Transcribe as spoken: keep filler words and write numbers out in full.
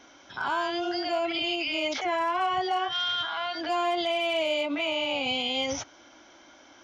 अंगमिगे चाला गले में